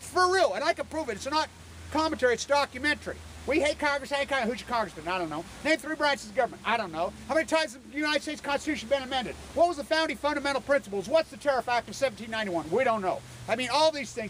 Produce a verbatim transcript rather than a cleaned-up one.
For real, and I can prove it. It's not commentary, it's documentary. We hate Congress, hate Congress. Who's your congressman? I don't know. Name three branches of government. I don't know. How many times has the United States Constitution been amended? What was the founding fundamental principles? What's the Tariff Act of seventeen ninety-one? We don't know. I mean, all these things.